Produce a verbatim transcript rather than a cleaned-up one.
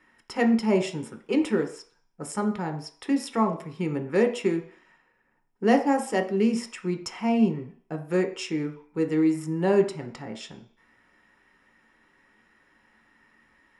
temptations of interest are sometimes too strong for human virtue, let us at least retain a virtue where there is no temptation.